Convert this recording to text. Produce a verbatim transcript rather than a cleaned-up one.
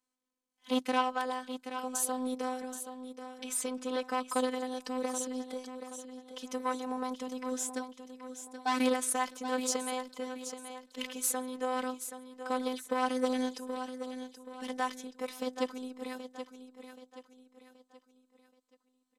Ritrovala, ritrova sogni d'oro, sogni d'oro, e senti le coccole della natura su te. Che tu voglia un momento di gusto, a rilassarti dolcemente, perché i sogni d'oro coglie il cuore della natura, per darti il perfetto equilibrio.